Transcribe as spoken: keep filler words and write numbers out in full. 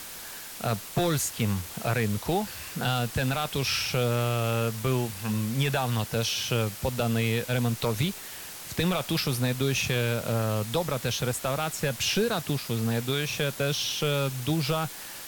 polskim rynku. Ten ratusz był niedawno też poddany remontowi. W tym ratuszu znajduje się dobra też restauracja. Przy ratuszu znajduje się też duża